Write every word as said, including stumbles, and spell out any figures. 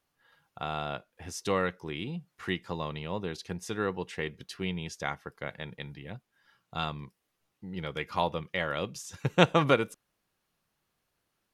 Uh, historically, pre-colonial, there's considerable trade between East Africa and India. Um, you know, they call them Arabs, but it's